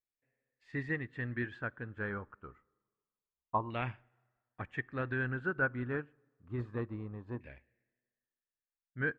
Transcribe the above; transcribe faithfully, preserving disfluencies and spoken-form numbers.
sizin için bir sakınca yoktur. Allah, açıkladığınızı da bilir, gizlediğinizi de. Mü'min